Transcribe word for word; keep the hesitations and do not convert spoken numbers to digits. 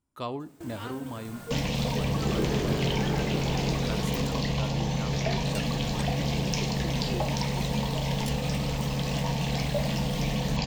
Kaul നെഹ്റുവുമായും